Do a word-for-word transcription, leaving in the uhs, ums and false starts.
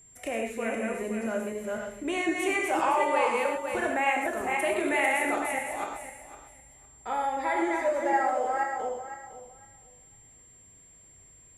Case where me and kids are always put a mask on. Take your mask off. Um, how do you feel about